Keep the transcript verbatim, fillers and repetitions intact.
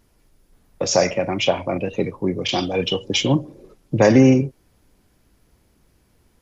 و سعی کردم شهروند خیلی خوبی باشم برای جفتشون، ولی